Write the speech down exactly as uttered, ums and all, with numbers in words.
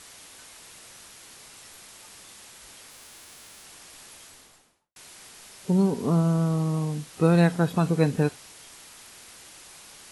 Bunu, eee, böyle yaklaşman çok enter